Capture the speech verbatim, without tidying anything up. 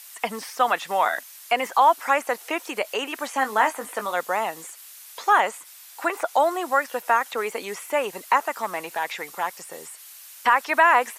and so much more. And is all priced at fifty to eighty percent less than similar brands. Plus, Quince only works with factories that use safe and ethical manufacturing practices. Pack your bags